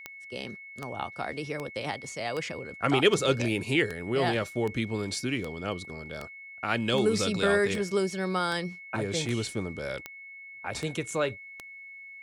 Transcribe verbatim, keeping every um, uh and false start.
game in the wild card to hear what they had to say. I wish I would have. I mean, it was ugly in here, and we yeah. only have four people in the studio when that was going down. I know Lucy it was ugly Burge out there. was losing her mind. Yeah, think, she was feeling bad. I think it's like